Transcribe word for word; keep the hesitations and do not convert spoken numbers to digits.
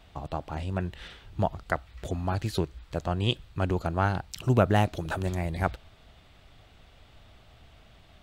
ต่อไปให้มันเหมาะกับผมมากที่สุดแต่ตอนนี้มาดูกันว่ารูปแบบแรกผมทำยังไงนะครับ